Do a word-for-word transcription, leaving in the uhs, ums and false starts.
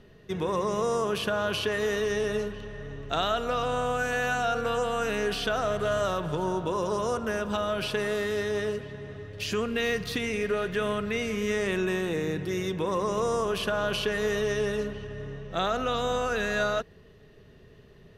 বসাসে আলোয় আলোয় সারা ভুবন ভাসে, শুনেছি রজনী এলে দিবস আসে আলোয়